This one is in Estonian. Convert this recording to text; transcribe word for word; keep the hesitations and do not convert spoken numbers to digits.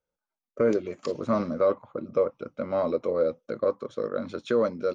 Toiduliikuvus on, et alkoholitootjate, maaletoojate, katusorganisatsioonide